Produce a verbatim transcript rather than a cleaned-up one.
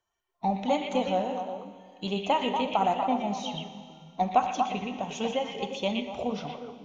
En pleine Terreur, il est arrêté par la Convention, en particulier par Joseph-Étienne Projean.